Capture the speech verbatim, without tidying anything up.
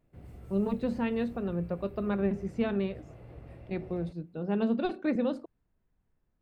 pues, muchos años cuando me tocó tomar decisiones, que pues, o sea, nosotros crecimos